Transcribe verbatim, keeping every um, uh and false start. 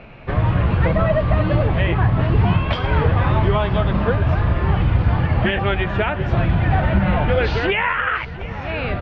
Hey, you want to go to Kurt's? You guys want to do shots? Shots!